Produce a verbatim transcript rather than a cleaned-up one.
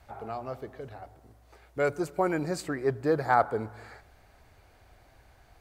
I don't know if it could happen. But at this point in history, it did happen.